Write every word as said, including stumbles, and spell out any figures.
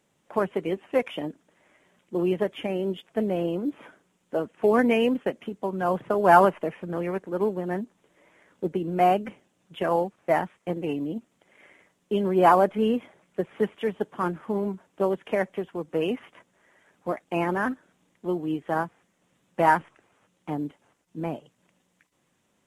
Of course, it is fiction. Louisa changed the names. The four names that people know so well, if they're familiar with Little Women, would be Meg, Jo, Beth, and Amy. In reality, the sisters upon whom those characters were based were Anna, Louisa, Beth, and May.